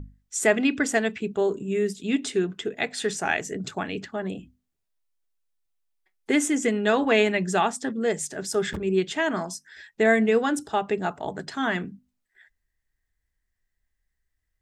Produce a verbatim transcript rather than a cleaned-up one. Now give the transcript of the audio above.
seventy percent of people used YouTube to exercise in twenty twenty. This is in no way an exhaustive list of social media channels. There are new ones popping up all the time.